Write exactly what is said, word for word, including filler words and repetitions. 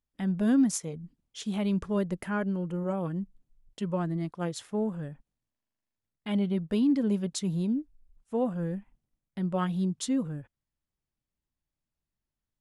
and Burma said she had employed the Cardinal de Rohan to buy the necklace for her, and it had been delivered to him, for her, and by him to her.